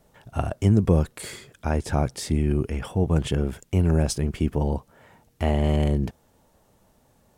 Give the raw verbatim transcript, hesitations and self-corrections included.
Uh, in the book, I talked to a whole bunch of interesting people, and